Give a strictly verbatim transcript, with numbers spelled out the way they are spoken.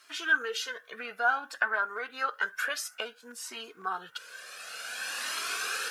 National mission revolved around radio and press agency monitoring.